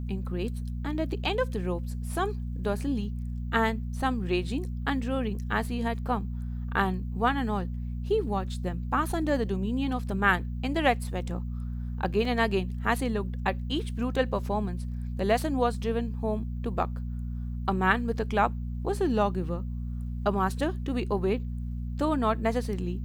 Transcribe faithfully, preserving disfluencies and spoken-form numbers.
in crates, and at the end of the ropes some docilely and some raging and roaring as he had come, and one and all he watched them pass under the dominion of the man in the red sweater. Again and again, as he looked at each brutal performance, the lesson was driven home to Buck. A man with a club was a lawgiver, a master to be obeyed, though not necessarily